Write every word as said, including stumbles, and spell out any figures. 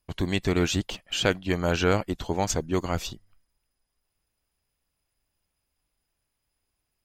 Surtout mythologiques, chaque dieu majeur y trouvant sa biographie.